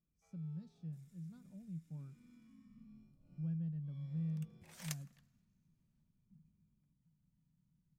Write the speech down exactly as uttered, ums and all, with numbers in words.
submission is not only for women and the men that